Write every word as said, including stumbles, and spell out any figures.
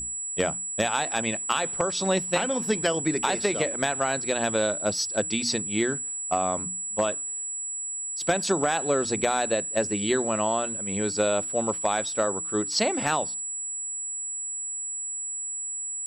Yeah. Yeah. I, I mean, I personally think. I don't think that will be the case. I think though. Matt Ryan's going to have a, a, a decent year. Um, but Spencer Rattler is a guy that, as the year went on, I mean, he was a former five-star recruit. Sam Howell's